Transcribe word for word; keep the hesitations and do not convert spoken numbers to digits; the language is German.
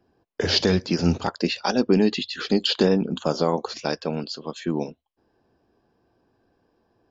Es stellt diesen praktisch alle benötigte Schnittstellen und Versorgungsleitungen zur Verfügung.